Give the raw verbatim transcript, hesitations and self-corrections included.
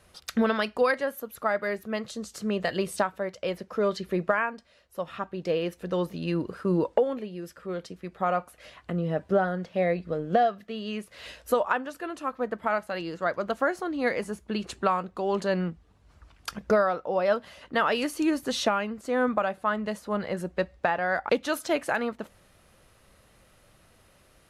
One of my gorgeous subscribers mentioned to me that Lee Stafford is a cruelty-free brand, so happy days for those of you who only use cruelty-free products and you have blonde hair, you will love these. So I'm just going to talk about the products that I use, right? Well, the first one here is this Bleach Blonde Golden Girl Oil. Now, I used to use the Shine Serum, but I find this one is a bit better. It just takes any of the